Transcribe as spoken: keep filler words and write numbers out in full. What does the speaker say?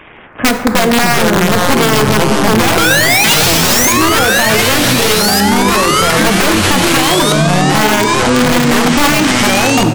principalement euh, beaucoup de entrepreneurs, euh, par exemple la bonne Pascal, euh, qui